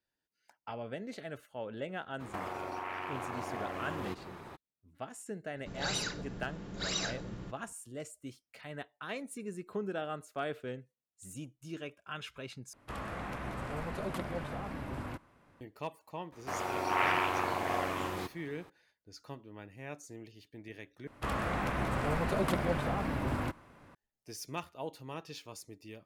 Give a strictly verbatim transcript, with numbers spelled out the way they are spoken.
Aber wenn dich eine Frau länger ansieht und sie dich sogar anlächelt, was sind deine ersten Gedanken dabei und was lässt dich keine einzige Sekunde daran zweifeln, sie direkt ansprechen zu können? Im Kopf kommt, das ist ein Gefühl, das kommt in mein Herz, nämlich ich bin direkt glücklich. Das macht automatisch was mit dir.